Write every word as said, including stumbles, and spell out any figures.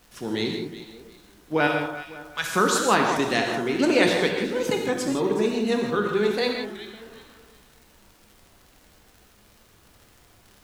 For me? Well, my first wife did that for me. Let me ask you a question. Do you think that's motivating him, her to do anything?